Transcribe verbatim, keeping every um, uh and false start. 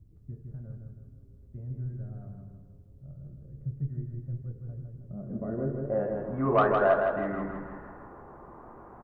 just kind of standard uh, uh, configuration template type uh, environment, and utilize that to